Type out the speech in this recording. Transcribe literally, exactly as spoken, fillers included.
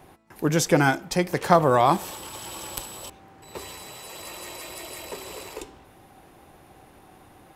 We're just gonna take the cover off.